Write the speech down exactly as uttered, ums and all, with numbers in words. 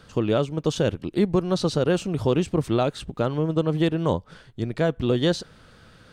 σχολιάζουμε το Circle. Ή μπορεί να σας αρέσουν οι χωρίς προφυλάξεις που κάνουμε με τον Αυγερινό. Γενικά επιλογές